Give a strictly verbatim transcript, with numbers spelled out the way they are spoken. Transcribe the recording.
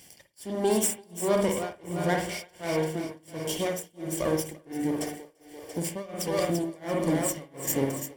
Zunächst wurde er im Wachstreifen Verkehrsdienst ausgebildet, bevor er zur Kriminalpolizei wechselte.